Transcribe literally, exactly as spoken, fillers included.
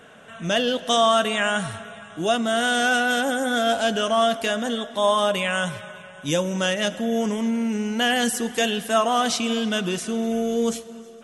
ما القارعة وما أدراك ما القارعة يوم يكون الناس كالفراش المبثوث